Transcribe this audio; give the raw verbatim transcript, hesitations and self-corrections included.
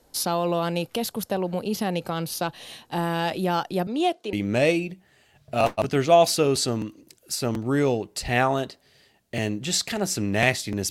oloani, keskustellut mun isäni kanssa ää, ja, ja miettinyt. Be made, uh, but there's also some, some real talent and just kind of some nastiness